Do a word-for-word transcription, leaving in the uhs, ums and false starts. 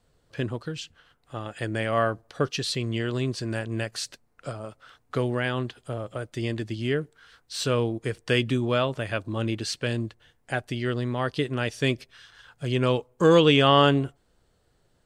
pinhookers, uh, and they are purchasing yearlings in that next uh, go round uh, at the end of the year. So if they do well, they have money to spend at the yearling market. And I think, uh, you know, early on,